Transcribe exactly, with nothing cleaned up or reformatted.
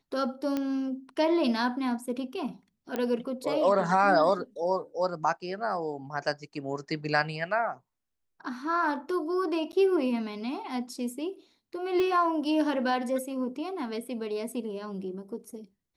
तो अब तुम कर लेना अपने आप से, ठीक है? और अगर कुछ और, चाहिए और तो हाँ, बोलना। और और और बाकी है ना, वो माता जी की मूर्ति भी लानी है ना। हाँ तो वो देखी हुई है मैंने अच्छी सी। तो मैं ले आऊंगी, हर बार जैसी होती है ना वैसी बढ़िया सी ले आऊंगी मैं खुद से।